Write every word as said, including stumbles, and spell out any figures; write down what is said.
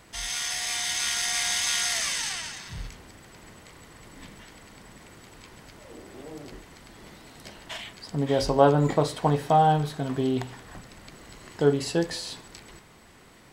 So let me guess, eleven plus twenty-five is going to be thirty-six.